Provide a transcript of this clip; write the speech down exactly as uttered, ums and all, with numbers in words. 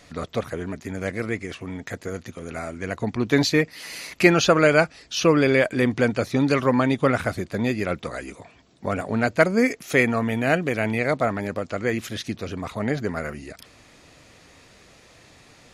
el doctor Javier Martínez de Aguirre, que es un catedrático de la, de la Complutense, que nos hablará sobre la, la implantación del románico en la Jacetania y el Alto Gállego. Bueno, una tarde fenomenal, veraniega, para mañana por la tarde, ahí fresquitos de majones, de maravilla.